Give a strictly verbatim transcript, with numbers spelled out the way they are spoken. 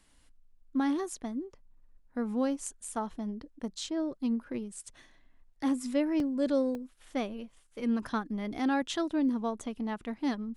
My husband, her voice softened, the chill increased, has very little faith in the continent, and our children have all taken after him